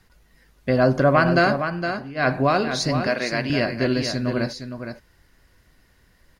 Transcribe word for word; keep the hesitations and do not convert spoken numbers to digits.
Per altra banda, Adrià Gual s'encarregaria de l'escenografia.